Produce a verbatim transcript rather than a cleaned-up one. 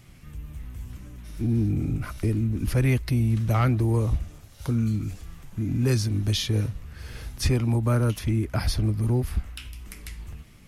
الفريق يبقى عنده كل لازم باش تصير المباراة في أحسن الظروف.